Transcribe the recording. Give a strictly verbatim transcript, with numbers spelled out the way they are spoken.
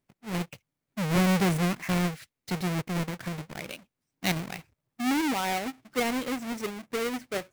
like, one does not have to do with the other kind of writing. Anyway. Meanwhile, Danny is using Billy's book